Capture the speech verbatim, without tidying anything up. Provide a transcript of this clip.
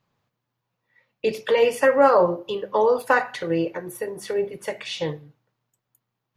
It plays a role in olfactory and sensory detection.